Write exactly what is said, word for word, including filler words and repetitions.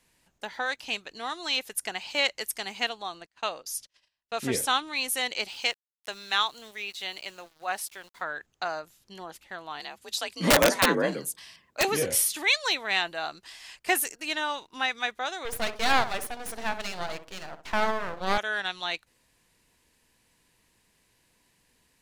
the hurricane. But normally if it's going to hit, it's going to hit along the coast. But for yeah. some reason, it hit the mountain region in the western part of North Carolina, which like never oh, that's happens. Random. It was yeah. extremely random because, you know, my, my brother was like, yeah, my son doesn't have any like, you know, power or water. And I'm like,